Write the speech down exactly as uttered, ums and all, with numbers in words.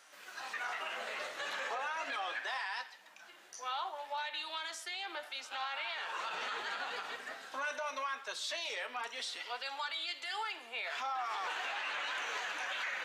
Well, I know that. Well, well, why do you want to see him if he's not in? Well, I don't want to see him. I just... Well, then what are you doing here? Oh.